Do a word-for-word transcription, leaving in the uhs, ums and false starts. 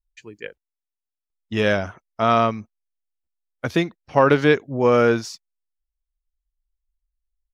actually did? Yeah. Um, I think part of it was